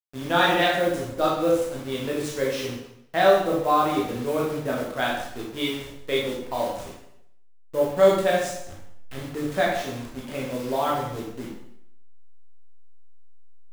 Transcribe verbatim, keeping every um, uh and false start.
the united efforts of Douglas and the administration held the body of the Northern Democrats to his fatal policy. Though protests and defections became alarmingly frequent.